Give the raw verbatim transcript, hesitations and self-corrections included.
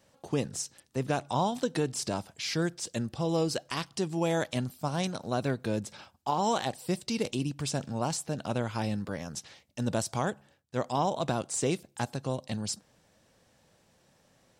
Quince. They've got all the good stuff, shirts and polos, activewear, and fine leather goods, all at fifty to eighty percent less than other high-end brands. And the best part? They're all about safe, ethical, and responsible.